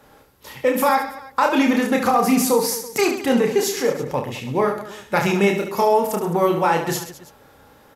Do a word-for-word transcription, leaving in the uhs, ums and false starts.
In fact, I believe it is because he's so steeped in the history of the publishing work that he made the call for the worldwide distribution.